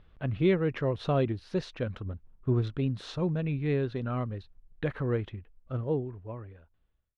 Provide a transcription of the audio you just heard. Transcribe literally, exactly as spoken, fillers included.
And here at your side is this gentleman, who has been so many years in armies, decorated, an old warrior.